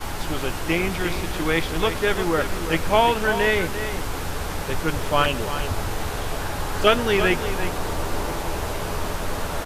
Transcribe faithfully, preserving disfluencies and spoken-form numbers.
This was a dangerous situation. They looked everywhere. They called her name. They couldn't find her. Suddenly they